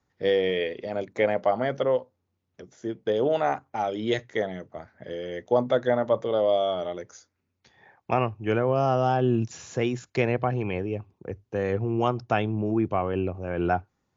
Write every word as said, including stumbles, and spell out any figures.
eh, en el kenepametro de una a diez kenepas. Eh, ¿Cuántas kenepas tú le vas a dar, Alex? Bueno, yo le voy a dar seis kenepas y media. Este es un one time movie para verlo, de verdad.